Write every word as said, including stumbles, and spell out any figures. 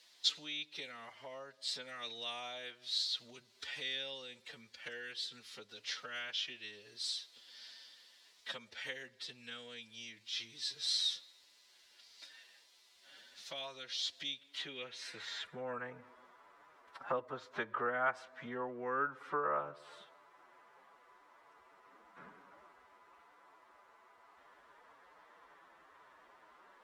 this week in our hearts and our lives would pale in comparison for the trash it is compared to knowing you, Jesus. Father, speak to us this morning. Help us to grasp your word for us.